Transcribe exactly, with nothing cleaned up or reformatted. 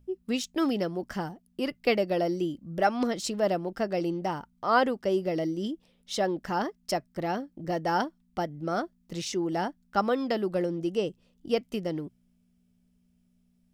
ವಿಷ್ಣುವಿನ ಮುಖ ಇರ್ಕೆಡೆಗಳಲ್ಲಿ ಬ್ರಹ್ಮ ಶಿವರ ಮುಖಗಳಿಂದ ಆರು ಕೈಗಳಲ್ಲಿ ಶಂಖ ಚಕ್ರ ಗದಾ ಪದ್ಮ ತ್ರಿಶೂಲ ಕಮಂಡಲುಗಳೊಂದಿಗೆ ಎತ್ತಿದನು